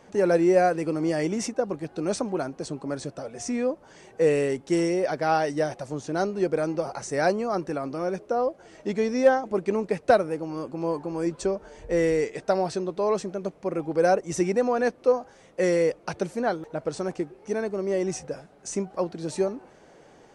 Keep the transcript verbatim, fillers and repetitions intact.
Yo hablaría de economía ilícita porque esto no es ambulante, es un comercio establecido eh, que acá ya está funcionando y operando hace años ante el abandono del Estado y que hoy día, porque nunca es tarde, como, como, como he dicho, eh, estamos haciendo todos los intentos por recuperar y seguiremos en esto eh, hasta el final. Las personas que tienen economía ilícita sin autorización